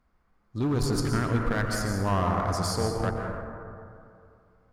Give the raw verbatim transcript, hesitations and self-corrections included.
Lewis is currently practicing law as a sole practitioner.